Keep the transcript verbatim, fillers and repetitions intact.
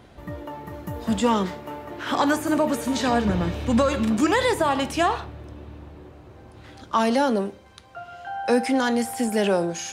Hocam, anasını babasını çağırın hemen. Bu böyle, bu ne rezalet ya? Ayla Hanım, Öykü'nün annesi sizleri övmüş.